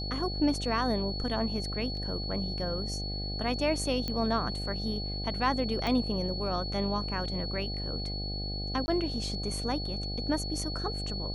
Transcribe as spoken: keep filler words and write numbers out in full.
I hope Mister Allen will put on his greatcoat when he goes, but I dare say he will not, for he had rather do anything in the world than walk out in a greatcoat. I wonder he should dislike it. It must be so comfortable.